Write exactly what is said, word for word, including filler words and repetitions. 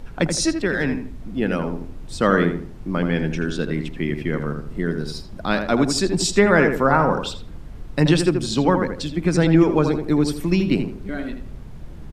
I'd sit there and, you know, sorry, my managers at H P, if you ever hear this, I, I would sit and stare at it for hours and just absorb it, just because I knew it wasn't, it was fleeting. Right.